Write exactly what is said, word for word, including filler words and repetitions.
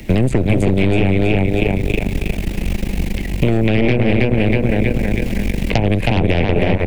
หนังสือหนังสือนี้รู้ไหมเรื่องนั้นเรื่องนั้นเรื่องนั้นกลายเป็นข่าวใหญ่ไปแล้ว